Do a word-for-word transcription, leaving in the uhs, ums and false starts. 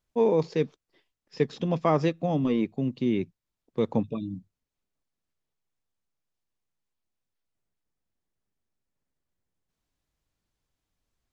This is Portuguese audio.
Ô, você, você costuma fazer como aí? Com que acompanha?